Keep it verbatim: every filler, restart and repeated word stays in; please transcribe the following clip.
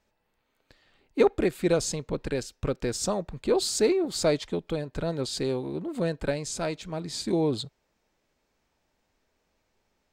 Eu prefiro a sem proteção porque eu sei o site que eu estou entrando, eu sei, eu não vou entrar em site malicioso.